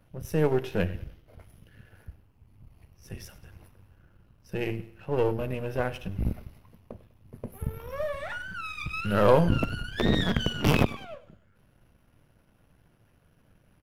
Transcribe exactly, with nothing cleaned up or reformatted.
Let's say a word today. Say something. Say, hello, my name is Ashton. No?